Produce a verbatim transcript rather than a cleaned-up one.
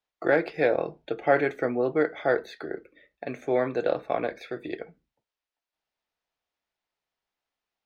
Greg Hill departed from Wilbert Hart's group and formed the Delphonics Revue.